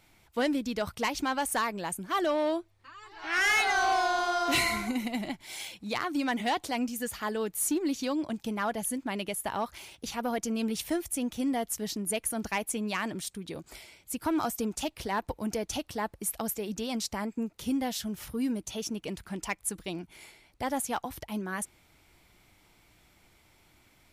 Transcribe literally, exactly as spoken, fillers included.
Wollen wir die doch gleich mal was sagen lassen. Hallo! Hallo! Ja, wie man hört, klang dieses Hallo ziemlich jung und genau das sind meine Gäste auch. Ich habe heute nämlich fünfzehn Kinder zwischen sechs und dreizehn Jahren im Studio. Sie kommen aus dem Tech Club und der Tech Club ist aus der Idee entstanden, Kinder schon früh mit Technik in Kontakt zu bringen. Da das ja oft ein Maß